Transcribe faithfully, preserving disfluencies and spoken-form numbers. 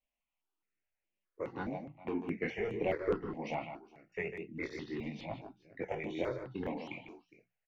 Per tant, l'aplicació tracta de proposar, fer visibilitzar, catalitzar la negoci.